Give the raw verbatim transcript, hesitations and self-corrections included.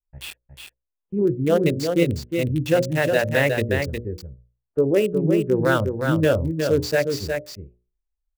He was young and skinny, and he just had that magnetism. The way he moved around, you know, so sexy.